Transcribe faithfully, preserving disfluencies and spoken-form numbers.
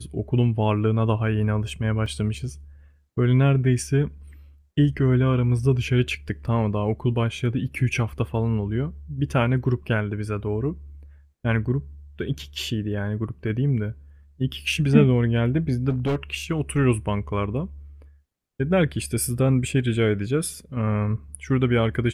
Okulun varlığına daha yeni alışmaya başlamışız. Böyle neredeyse ilk öğle aramızda dışarı çıktık, tamam mı? Daha okul başladı, iki üç hafta falan oluyor. Bir tane grup geldi bize doğru. Yani grup da iki kişiydi, yani grup dediğim de. İki kişi bize doğru geldi. Biz de dört kişi oturuyoruz banklarda. Dediler ki işte sizden bir şey rica edeceğiz. Ee, şurada bir arkadaş